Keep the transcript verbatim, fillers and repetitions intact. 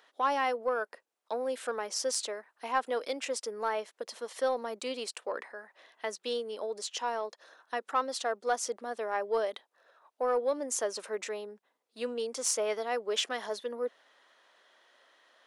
Why I work only for my sister. I have no interest in life but to fulfill my duties toward her, as being the oldest child, I promised our Blessed Mother I would. Or a woman says of her dream, 'You mean to say that I wish my husband were